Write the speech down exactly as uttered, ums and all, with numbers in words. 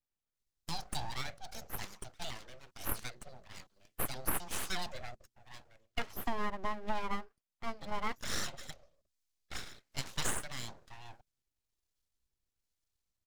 Tuttora è ipotizzato che l'anima possa raggiungerle se un sensore durante un programma di... Assurdo, è vero, è vero. È affascinante.